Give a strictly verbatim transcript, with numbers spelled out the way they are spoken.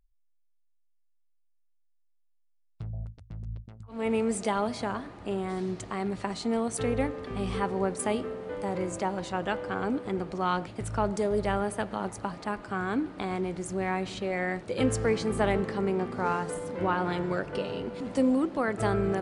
My name is Dalla Shaw, and I'm a fashion illustrator. I have a website that is dalla shaw dot com, and the blog, it's called Dilly Dallas at blogspot dot com, and it is where I share the inspirations that I'm coming across while I'm working. The mood boards on the